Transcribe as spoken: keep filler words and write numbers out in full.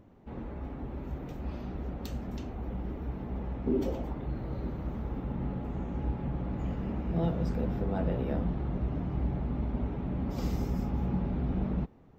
Well, that was good for my video.